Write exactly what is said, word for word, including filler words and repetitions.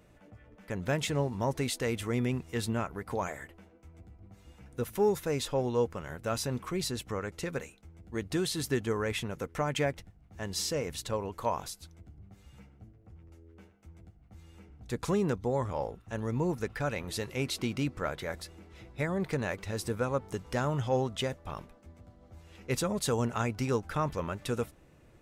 Conventional multi-stage reaming is not required. The full-face hole opener thus increases productivity, reduces the duration of the project, and saves total costs. To clean the borehole and remove the cuttings in H D D projects, Heron Connect has developed the downhole jet pump. It's also an ideal complement to the